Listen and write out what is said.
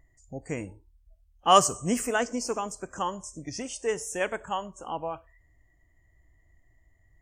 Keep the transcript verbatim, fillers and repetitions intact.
Okay. Also, nicht, vielleicht nicht so ganz bekannt. Die Geschichte ist sehr bekannt, aber